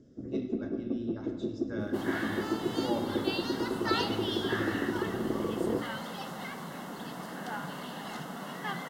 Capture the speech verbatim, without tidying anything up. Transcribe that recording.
Aquele, aquele artista